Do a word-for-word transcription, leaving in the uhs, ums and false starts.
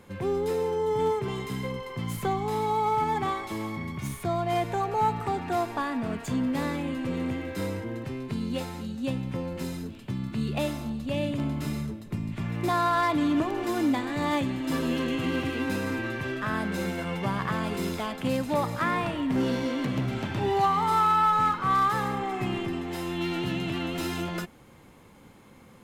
海、空、それとも言葉の違い。いえいえいえいえ、何もない。あの世は愛だけを愛に、を愛に。